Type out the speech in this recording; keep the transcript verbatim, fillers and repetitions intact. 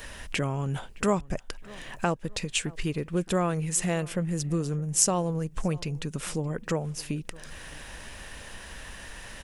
John, drop it, Alpatich repeated, withdrawing his hand from his bosom and solemnly pointing to the floor at Dron's feet.